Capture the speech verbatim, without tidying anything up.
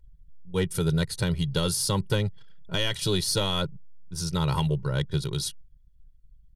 wait for the next time he does something. I actually saw, this is not a humble brag because it was